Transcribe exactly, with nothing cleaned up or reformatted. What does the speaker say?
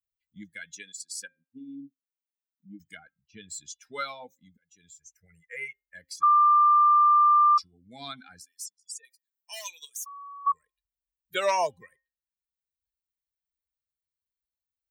You've got Genesis seventeen. You've got Genesis twelve. You've got Genesis twenty-eight. Exodus one. Isaiah sixty-six. All of those are great. They're all great.